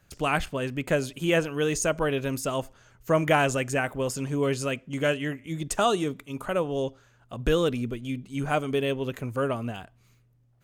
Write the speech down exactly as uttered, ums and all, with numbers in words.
splash plays because he hasn't really separated himself from guys like Zach Wilson, who are just like, you guys, you're, you can tell you have incredible ability, but you you haven't been able to convert on that.